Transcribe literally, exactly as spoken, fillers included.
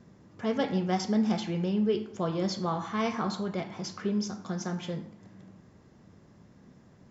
private investment has remained weak for years while high household debt has crimped consumption